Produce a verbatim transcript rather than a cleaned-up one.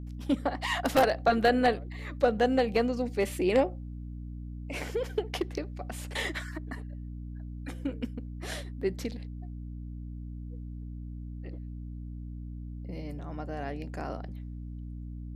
para, para, andar nal, para andar nalgueando a sus vecinos. ¿Qué te pasa? De Chile. Eh, no, matar a alguien cada dos años.